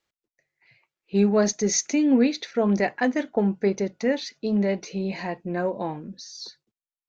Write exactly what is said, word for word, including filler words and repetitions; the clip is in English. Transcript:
He was distinguished from the other competitors in that he had no arms.